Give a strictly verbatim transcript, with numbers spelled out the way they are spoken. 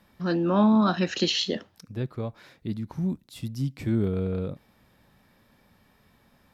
Environnement, à réfléchir. D'accord et du coup, tu dis que, heu